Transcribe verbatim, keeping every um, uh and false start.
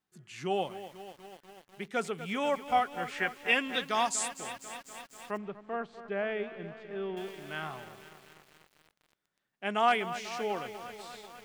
joy because of your partnership in the gospel from the first day until now. And I am sure of this,